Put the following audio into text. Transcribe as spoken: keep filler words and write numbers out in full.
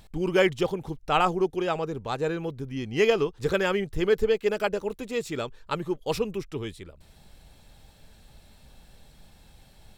Tour guide যখন খুব তাড়াহুড়ো করে আমাদের বাজারের মধ্যে দিয়ে নিয়ে গেল, যেখানে আমি থেমে থেমে কেনাকাটা করতে চেয়েছিলাম, আমি খুব অসন্তুষ্ট হয়েছিলাম।